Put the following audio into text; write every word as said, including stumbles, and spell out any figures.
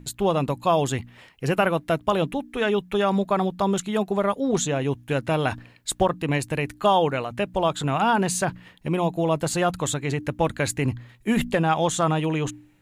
tuotantokausi. Ja se tarkoittaa, että paljon tuttuja juttuja on mukana, mutta on myöskin jonkun verran uusia juttuja tällä Sporttimeisterit-kaudella. Teppo Laaksonen on äänessä ja minua kuullaan tässä jatkossakin sitten podcastin yhtenä osana. Julius